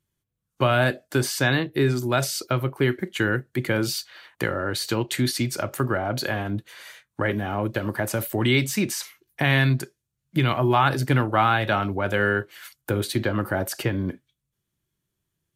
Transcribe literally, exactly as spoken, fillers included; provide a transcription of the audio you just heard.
But the Senate is less of a clear picture because there are still two seats up for grabs. And right now, Democrats have forty-eight seats. And, you know, a lot is going to ride on whether those two Democrats can